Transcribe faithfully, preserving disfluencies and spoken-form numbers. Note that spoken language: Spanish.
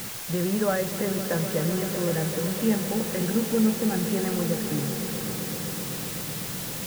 Debido a este distanciamiento durante un tiempo, el grupo no se mantiene muy activo.